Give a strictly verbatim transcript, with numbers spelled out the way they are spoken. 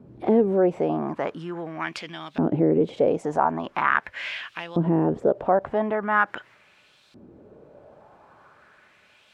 Everything that you will want to know about Heritage Days is on the app. I will have the park vendor map